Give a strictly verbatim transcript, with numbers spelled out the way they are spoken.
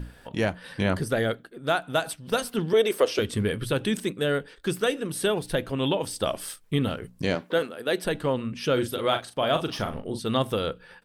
Yeah, yeah. Because they are that that's that's the really frustrating bit, because I do think they're because they themselves take on a lot of stuff, you know. Yeah. Don't they? They take on shows that are axed by other channels and other